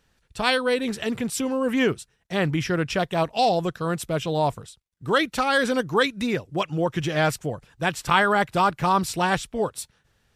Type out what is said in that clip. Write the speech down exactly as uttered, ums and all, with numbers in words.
tire ratings, and consumer reviews. And be sure to check out all the current special offers. Great tires and a great deal. What more could you ask for? That's TireRack.com slash sports.